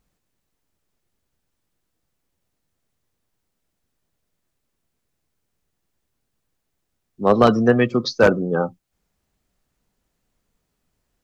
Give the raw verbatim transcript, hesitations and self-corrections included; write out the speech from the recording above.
Vallahi dinlemeyi çok isterdim ya.